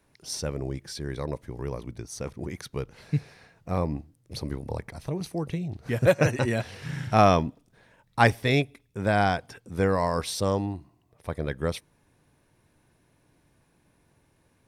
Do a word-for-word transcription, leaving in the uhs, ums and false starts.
seven-week series. I don't know if people realize we did seven weeks, but um, some people were like, I thought it was fourteen. Yeah, yeah. Um, I think that there are some, if I can digress